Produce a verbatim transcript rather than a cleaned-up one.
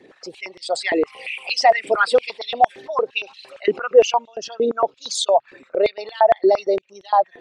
asistentes sociales. Esa es la información que tenemos porque el propio Jon Bon Jovi no quiso revelar la identidad